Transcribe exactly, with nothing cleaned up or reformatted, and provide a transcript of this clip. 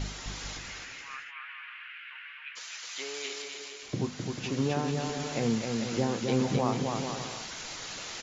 Punya and yang Eng Hua